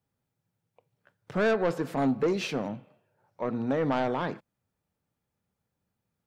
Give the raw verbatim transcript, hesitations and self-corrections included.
Prayer was the foundation of Nehemiah's life.